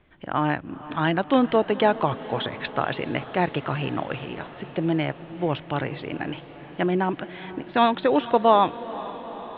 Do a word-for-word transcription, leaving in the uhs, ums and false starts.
Ja aina tuntuu, että jää kakkoseksi tai sinne kärkikahinoihin ja sitten menee vuosi pari siinä. Niin, ja meinaan, se on, onko se usko vaan